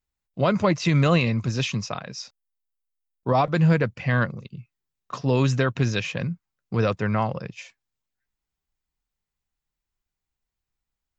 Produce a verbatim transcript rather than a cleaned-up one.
one point two million position size. Robinhood apparently closed their position without their knowledge.